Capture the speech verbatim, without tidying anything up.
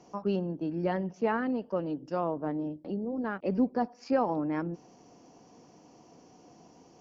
quindi gli anziani con i giovani, in una educazione